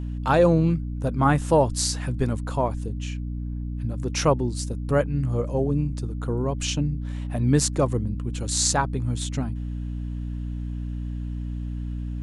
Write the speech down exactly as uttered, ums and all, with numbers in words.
I own that my thoughts have been of Carthage, and of the troubles that threaten her owing to the corruption and misgovernment which are sapping her strength.